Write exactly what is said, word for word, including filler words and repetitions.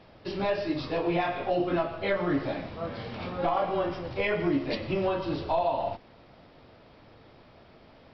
This message that we have to open up everything. God wants everything. He wants us all.